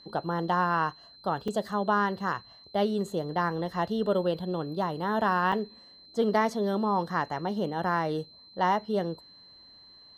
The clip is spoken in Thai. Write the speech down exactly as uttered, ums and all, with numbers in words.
กับมารดาก่อนที่จะเข้าบ้านค่ะได้ยินเสียงดังนะคะที่บริเวณถนนใหญ่หน้าร้านจึงได้ชะเง้อมองค่ะแต่ไม่เห็นอะไรและเพียง